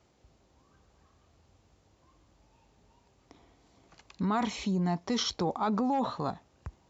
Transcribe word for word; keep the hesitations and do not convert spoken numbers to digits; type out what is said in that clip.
марфина ты что оглохла